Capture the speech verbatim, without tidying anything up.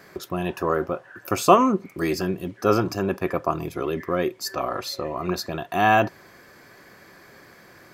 explanatory, but for some reason it doesn't tend to pick up on these really bright stars, so I'm just going to add